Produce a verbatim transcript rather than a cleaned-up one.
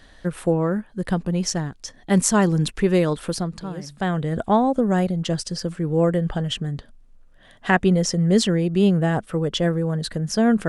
Therefore the company sat, and silence prevailed for some time. Is founded all the right and justice of reward and punishment, happiness and misery being that for which everyone is concerned.